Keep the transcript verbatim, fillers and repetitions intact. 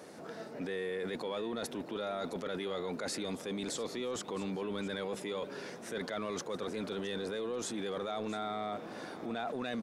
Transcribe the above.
de, de Covadú, una estructura cooperativa con casi once mil socios, con un volumen de negocio cercano a los cuatrocientos millones de euros y de verdad una, una, una